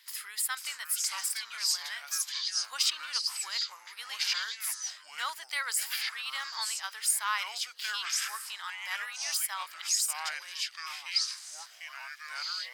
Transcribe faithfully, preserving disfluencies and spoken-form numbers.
through something that's testing your limits, pushing you to quit or really hurts, know that there is freedom on the other side as you keep working on bettering yourself and your situation.